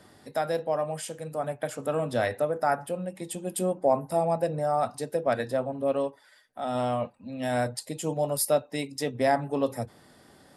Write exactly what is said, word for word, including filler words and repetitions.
তাদের পরামর্শ কিন্তু অনেকটা শুধানো যায়। তবে তার জন্য কিছু, কিছু পন্থা আমাদের নেওয়া যেতে পারে। যেমন ধরো আ উম আ কিছু মনস্তাত্ত্বিক যে ব্যায়ামগুলো থাকে